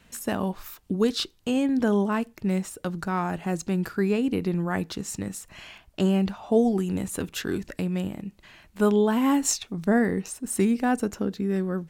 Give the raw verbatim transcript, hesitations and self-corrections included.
self, which in the likeness of God has been created in righteousness and holiness of truth. Amen. The last verse, see, guys, I told you they were